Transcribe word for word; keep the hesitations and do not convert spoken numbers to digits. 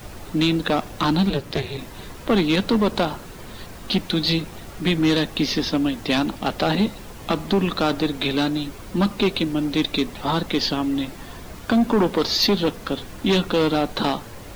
नींद का आनंद लेते हैं। पर यह तो बता कि तुझे भी मेरा किसी समय ध्यान आता है? अब्दुल कादिर गिलानी मक्के के मंदिर के द्वार के सामने कंकड़ों पर सिर रखकर यह कह रहा था